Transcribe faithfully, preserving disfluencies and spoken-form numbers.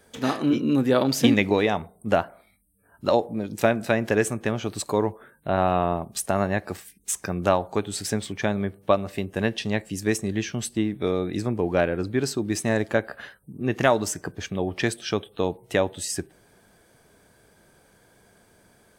Да, и, надявам се. И не го ям, да. да о, това, е, това е интересна тема, защото скоро а, стана някакъв скандал, който съвсем случайно ми попадна в интернет, че някакви известни личности а, извън България, разбира се, обяснявали как не трябва да се къпеш много често, защото то, тялото си се